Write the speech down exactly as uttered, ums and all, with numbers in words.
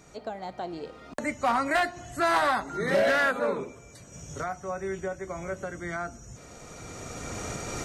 करण्यात आली आहे। काँग्रेसचा राष्ट्रवादी विद्यार्थी काँग्रेस तर्फे आज